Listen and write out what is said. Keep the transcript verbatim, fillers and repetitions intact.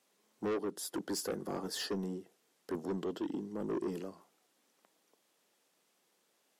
Moritz, du bist ein wahres Genie, bewunderte ihn Manuela.